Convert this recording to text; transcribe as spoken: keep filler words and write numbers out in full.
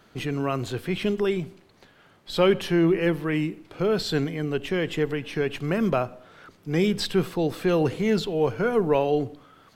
runs efficiently, so too every person in the church, every church member, needs to fulfill his or her role